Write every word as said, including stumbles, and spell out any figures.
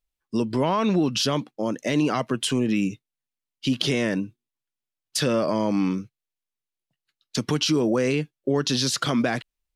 LeBron will jump on any opportunity he can to um to put you away or to just come back